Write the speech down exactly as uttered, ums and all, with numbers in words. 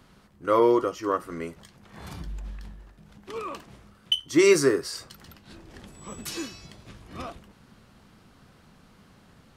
No, don't you run from me. Jesus.